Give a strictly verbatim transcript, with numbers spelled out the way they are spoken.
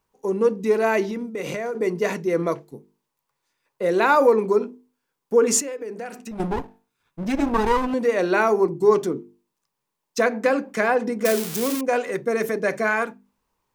o noddira yimɓe hewɓe jahde e makko. E laawol ngol poliseɓe dartini mo jiɗi mo rewnude e laawol gotol caggal kaldigal jungal e préfet Dakar